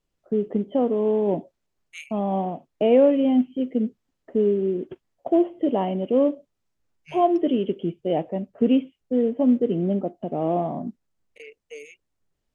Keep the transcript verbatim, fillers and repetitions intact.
그 근처로 어 에올리안 씨 근 그 코스트 라인으로 섬들이 이렇게 있어요. 약간 그리스 섬들이 있는 것처럼. 네, 네.